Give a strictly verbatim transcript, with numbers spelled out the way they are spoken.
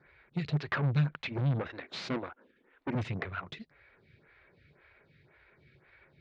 Yet I'm to come back to Yarmouth next summer. What do you think about it?